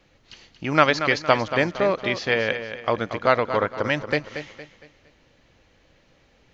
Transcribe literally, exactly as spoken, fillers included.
Y una vez que estamos dentro, dice autenticarlo correctamente.